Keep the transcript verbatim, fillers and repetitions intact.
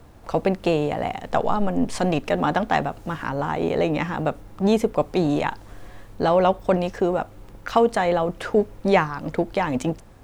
เขาเป็นเกย์แหละแต่ว่ามันสนิทกันมาตั้งแต่แบบมหาลัยอะไรเงี้ยค่ะแบบยี่สิบกว่าปีอะแล้วแล้วคนนี้คือแบบเข้าใจเราทุกอย่างทุกอย่างจริง